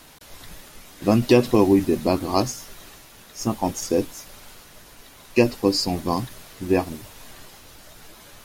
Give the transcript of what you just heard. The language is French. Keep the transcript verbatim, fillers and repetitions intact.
vingt-quatre rue des Bas Grasses, cinquante-sept, quatre cent vingt, Vernay